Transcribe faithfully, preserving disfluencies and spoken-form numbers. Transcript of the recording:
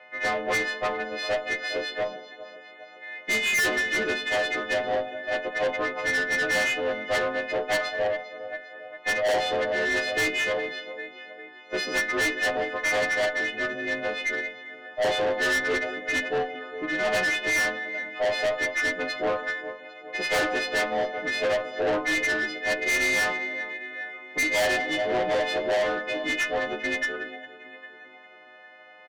Now waste from the septic system. It is time to demo and appropriate to the natural environmental aspect, and also an area state show. This is a great demo for contractors new in the industry, also very good for people who do not understand how septic treatments work. To start this demo, we set up four meters at eight A M We added equal amounts of water to each one of the meters.